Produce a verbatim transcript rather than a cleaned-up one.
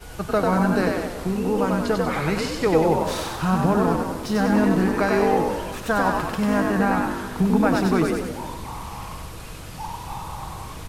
었다고 하는데 궁금한 점 많으시죠? 아, 뭘 어찌 하면 될까요? 투자 어떻게 해야 되나 궁금하신 거 있어요?